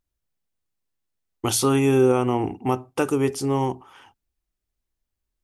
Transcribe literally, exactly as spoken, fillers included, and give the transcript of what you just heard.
まあ、そういう、あの、全く別の